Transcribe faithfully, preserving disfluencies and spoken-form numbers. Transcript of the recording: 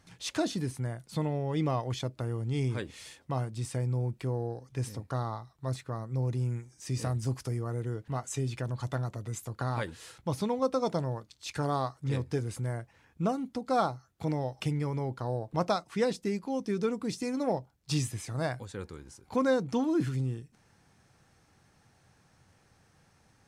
しかしですね、その今おっしゃったように、はい、まあ、実際農協ですとか、えー、もしくは農林水産族と言われる、えーまあ、政治家の方々ですとか、はい、まあ、その方々の力によってですね、えー、なんとかこの兼業農家をまた増やしていこうという努力しているのも事実ですよね。おっしゃる通りです。これどういうふうに